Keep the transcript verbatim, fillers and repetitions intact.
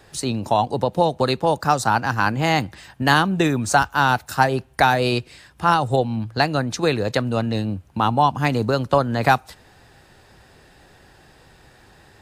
สิ่งของอุปโภคบริโภคข้าวสารอาหารแห้งน้ำดื่มสะอาดไข่ไก่ผ้าห่มและเงินช่วยเหลือจำนวนหนึ่งมามอบให้ในเบื้องต้นนะครับ